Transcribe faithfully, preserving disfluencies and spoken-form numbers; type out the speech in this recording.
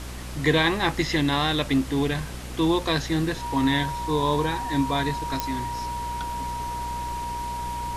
Gran aficionada a la pintura, tuvo ocasión de exponer su obra en varias ocasiones.